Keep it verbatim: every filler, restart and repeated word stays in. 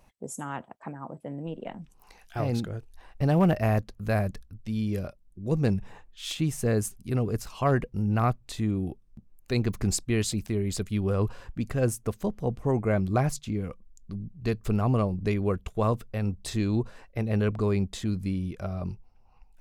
does not come out within the media. Alex, and, go ahead. And I want to add that the uh, woman, she says, you know, it's hard not to think of conspiracy theories, if you will, because the football program last year did phenomenal. They were twelve and two and ended up going to the um,